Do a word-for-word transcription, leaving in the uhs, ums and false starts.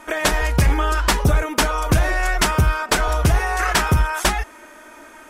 siempre el tema. Tú eres un problema, problema.